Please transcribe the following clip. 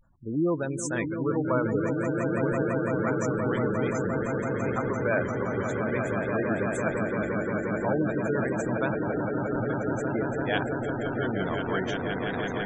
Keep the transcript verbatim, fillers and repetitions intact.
The wheel then sank little by little, and rats and ring mason the upper bed from which the mason labored in second, always considering some back, gas, and operation.